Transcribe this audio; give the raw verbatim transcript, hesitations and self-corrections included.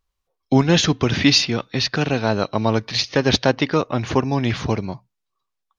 Una superfície és carregada amb electricitat estàtica en forma uniforme.